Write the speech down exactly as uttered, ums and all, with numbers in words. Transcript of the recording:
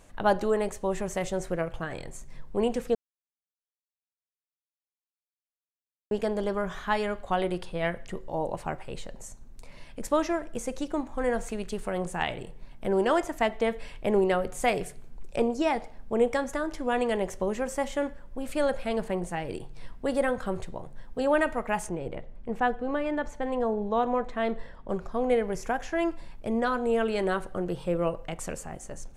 about doing exposure sessions with our clients. We need to feel we can deliver higher quality care to all of our patients. Exposure is a key component of C B T for anxiety, and we know it's effective and we know it's safe. And yet, when it comes down to running an exposure session, we feel a pang of anxiety. We get uncomfortable. We want to procrastinate it. In fact, we might end up spending a lot more time on cognitive restructuring and not nearly enough on behavioral exercises.